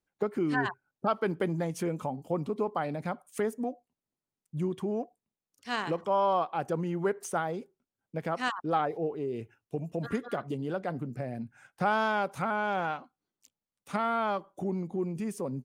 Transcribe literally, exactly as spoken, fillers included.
ก็คือถ้าเป็นเป็นในเชิงของคนทั่วๆไปนะครับ Facebook YouTube แล้วก็อาจจะมีเว็บไซต์นะครับ ไลน์ โอ เอ ผมผมพลิกกลับอย่างนี้แล้วกันคุณแพนถ้าถ้าถ้าคุณคุณที่สน